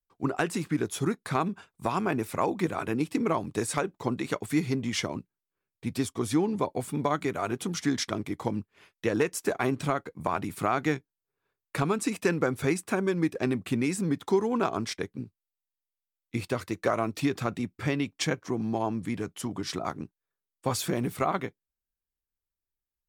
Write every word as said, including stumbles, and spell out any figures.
Und als ich wieder zurückkam, war meine Frau gerade nicht im Raum. Deshalb konnte ich auf ihr Handy schauen. Die Diskussion war offenbar gerade zum Stillstand gekommen. Der letzte Eintrag war die Frage: Kann man sich denn beim FaceTimen mit einem Chinesen mit Corona anstecken? Ich dachte, garantiert hat die Panic Chatroom Mom wieder zugeschlagen. Was für eine Frage!